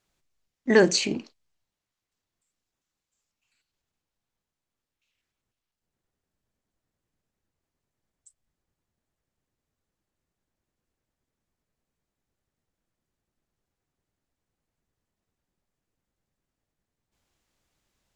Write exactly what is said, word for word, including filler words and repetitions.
乐趣。